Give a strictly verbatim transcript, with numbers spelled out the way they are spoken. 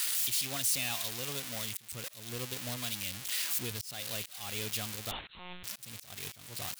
If you want to stand out a little bit more, you can put a little bit more money in with a site like audio jungle dot com. I think it's audio jungle dot